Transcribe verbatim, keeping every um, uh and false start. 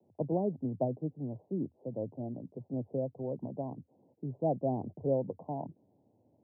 "Oblige me by taking a seat," said D'Artagnan, kissing his hair toward Mordaunt. He sat down, pale but calm.